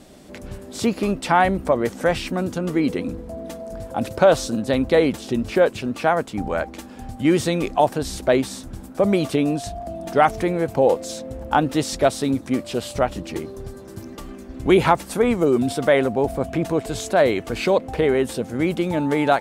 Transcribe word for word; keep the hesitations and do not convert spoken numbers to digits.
seeking time for refreshment and reading, and persons engaged in church and charity work, using the office space for meetings, drafting reports, and discussing future strategy. We have three rooms available for people to stay for short periods of reading and relaxation.